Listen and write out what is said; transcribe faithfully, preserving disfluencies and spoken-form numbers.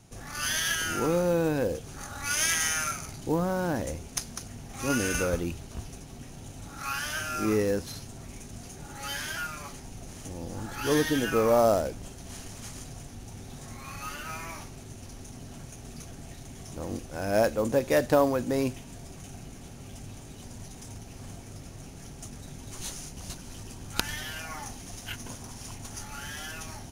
What? Why? Come here, buddy. Yes. Oh, let's go look in the garage. Don't, uh, don't take that tone with me.